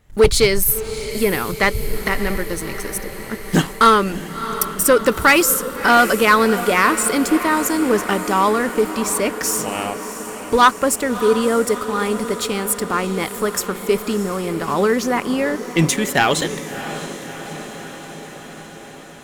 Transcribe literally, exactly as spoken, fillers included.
which is, you know, that, that number doesn't exist anymore. No. Um, so the price of a gallon of gas in two thousand was one dollar and fifty-six cents. Wow. Blockbuster Video declined the chance to buy Netflix for fifty million dollars that year. In two thousand?